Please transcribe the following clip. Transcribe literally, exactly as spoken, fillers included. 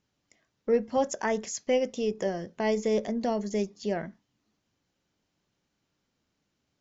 Reports are expected by the end of the year.